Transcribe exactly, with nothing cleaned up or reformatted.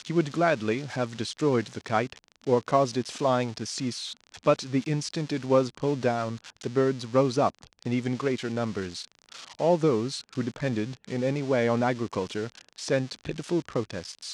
He would gladly have destroyed the kite, or caused its flying to cease, but the instant it was pulled down, the birds rose up in even greater numbers. All those who depended in any way on agriculture sent pitiful protests,